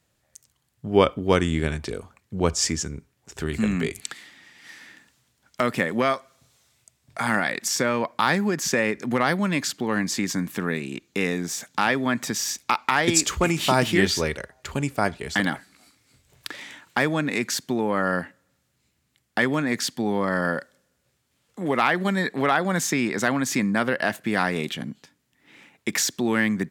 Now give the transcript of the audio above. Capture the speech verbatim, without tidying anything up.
What What are you going to do? What's season three going to hmm. be? Okay, well, all right. So I would say what I want to explore in season three is I want to. I It's twenty-five years later. twenty-five years later. I know. I want to explore. I want to explore. What I want to. What I want to see is I want to see another F B I agent exploring the